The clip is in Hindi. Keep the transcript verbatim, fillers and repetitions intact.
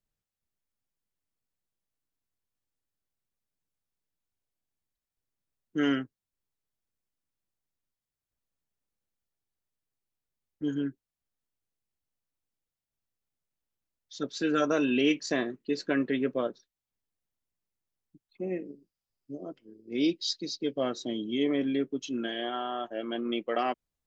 हम्म। हम्म। सबसे ज्यादा लेक्स हैं किस कंट्री के पास? ओके। यार लेक्स किसके पास हैं, ये मेरे लिए कुछ नया है, मैंने नहीं पढ़ा।